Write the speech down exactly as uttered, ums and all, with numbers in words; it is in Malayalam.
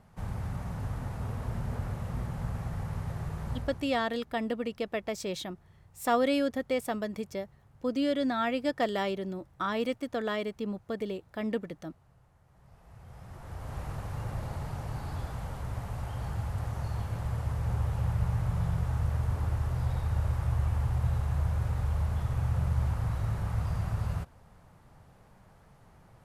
നാൽപ്പത്തിയാറിൽ കണ്ടുപിടിക്കപ്പെട്ട ശേഷം സൗരയൂഥത്തെ സംബന്ധിച്ച് പുതിയൊരു നാഴികക്കല്ലായിരുന്നു ആയിരത്തിതൊള്ളായിരത്തിമുപ്പതിലെ കണ്ടുപിടിത്തം.